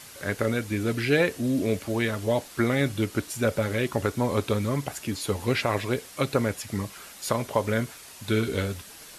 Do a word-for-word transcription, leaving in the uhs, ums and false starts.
Internet des objets, où on pourrait avoir plein de petits appareils complètement autonomes parce qu'ils se rechargeraient automatiquement, sans problème de, euh,